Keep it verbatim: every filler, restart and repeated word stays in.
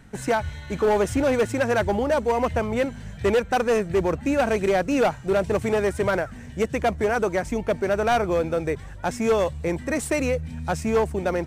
Y como vecinos y vecinas de la comuna podamos también tener tardes deportivas, recreativas durante los fines de semana. Y este campeonato, que ha sido un campeonato largo, en donde ha sido en tres series, ha sido fundamental.